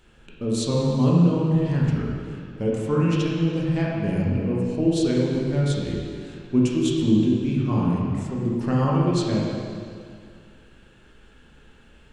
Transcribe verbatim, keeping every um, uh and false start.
Uh, some unknown hatter had furnished him with a hatband of wholesale capacity, which was fluted behind from the crown of his head